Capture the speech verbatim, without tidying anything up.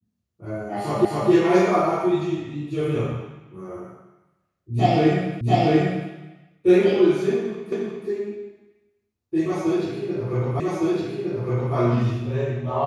É, só que, só que é mais barato ir de, ir de avião. É, de trem, Tem, de trem, tem. trem, por exemplo, tem, tem, tem bastante aqui, né? Dá para trocar bastante aqui, né? Dá para trocar linha de trem e tal.